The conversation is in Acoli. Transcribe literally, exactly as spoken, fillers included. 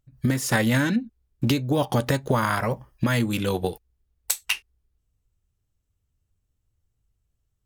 me sayan gi gwoko tekwaro ma i wi lobo.